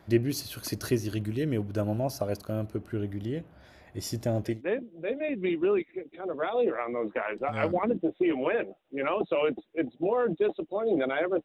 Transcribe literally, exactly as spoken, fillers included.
Au début, c'est sûr que c'est très irrégulier, mais au bout d'un moment, ça reste quand même un peu plus régulier. Et si t'es intelligent. They they made me really kind of rally around those guys. I, I Ouais. wanted to see them win, you know. So it's it's more disappointing than I ever